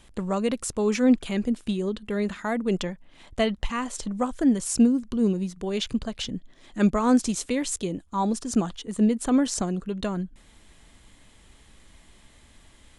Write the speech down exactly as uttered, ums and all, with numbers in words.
The rugged exposure in camp and field during the hard winter that had passed had roughened the smooth bloom of his boyish complexion, and bronzed his fair skin almost as much as a midsummer's sun could have done.